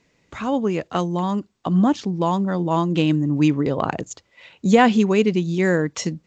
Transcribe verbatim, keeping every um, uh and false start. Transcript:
probably a long, a much longer, long game than we realized. Yeah, he waited a year to